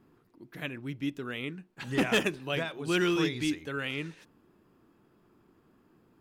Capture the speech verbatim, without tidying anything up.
granted, we beat the rain. Yeah, like that was literally crazy. beat the rain.